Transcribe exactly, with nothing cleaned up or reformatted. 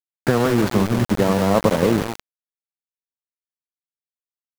tema de ilusión significaba nada para ella.